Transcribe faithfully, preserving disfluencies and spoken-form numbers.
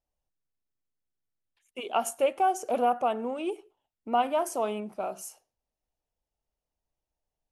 Sí, aztecas, Rapa Nui, mayas o incas.